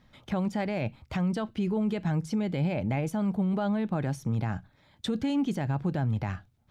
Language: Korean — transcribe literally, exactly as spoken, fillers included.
경찰에 당적 비공개 방침에 대해 날선 공방을 벌였습니다. 조태인 기자가 보도합니다.